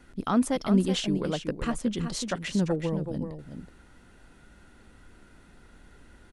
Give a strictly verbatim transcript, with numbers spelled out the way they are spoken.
The onset and the issue were like the passage and destruction of a whirlwind.